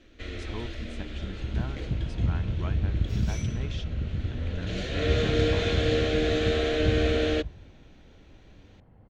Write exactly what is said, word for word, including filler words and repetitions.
This whole conception of humanity sprang right out of the imagination and can only be identified.